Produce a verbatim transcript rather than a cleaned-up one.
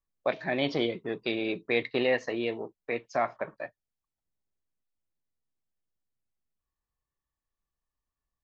पर खानी चाहिए क्योंकि पेट के लिए सही है, वो पेट साफ करता है।